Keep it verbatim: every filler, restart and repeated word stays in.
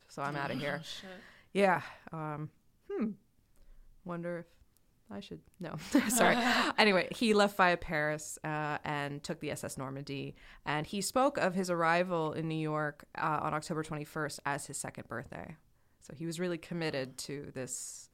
so I'm oh, out of here. Shit. Yeah. Um, hmm. Wonder if I should. No, sorry. Anyway, he left via Paris uh, and took the S S Normandy. And he spoke of his arrival in New York uh, on October twenty-first as his second birthday. So he was really committed to this